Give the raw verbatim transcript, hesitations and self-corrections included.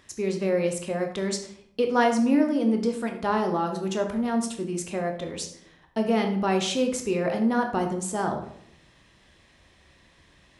Shakespeare's various characters, it lies merely in the different dialogues which are pronounced for these characters, again by Shakespeare and not by themselves.